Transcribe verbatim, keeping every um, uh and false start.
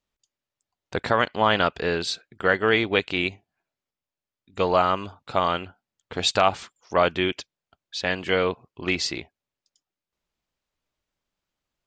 The current line-up is: Gregory Wicki, Ghulam Khan, Christophe Roduit, Sandro Lisci.